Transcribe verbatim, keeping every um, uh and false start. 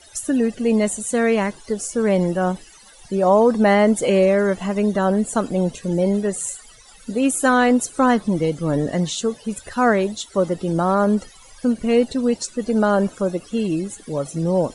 absolutely necessary act of surrender, the old man's air of having done something tremendous. These signs frightened Edwin and shook his courage, for the demand, compared to which the demand for the keys was naught.